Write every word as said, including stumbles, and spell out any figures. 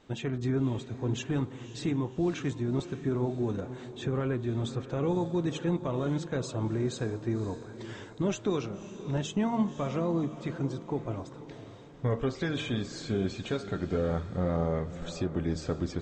В начале девяностых он член Сейма Польши с девяносто первого года, с февраля девяносто второго года член Парламентской ассамблеи Совета Европы. Ну что же, начнем, пожалуй, Тихон Дзитко, пожалуйста. Вопрос следующий. Сейчас, когда э, все были события